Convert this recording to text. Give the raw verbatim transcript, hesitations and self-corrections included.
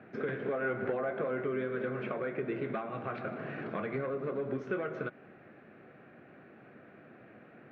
পরের বড় একটা অডিটোরিয়ামে যখন সবাইকে দেখি বাংলা ভাষা, অনেকে হয়তো বুঝতে পারছে না